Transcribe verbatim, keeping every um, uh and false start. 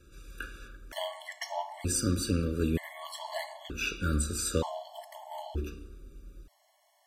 Something of the universal language and the soul of the world.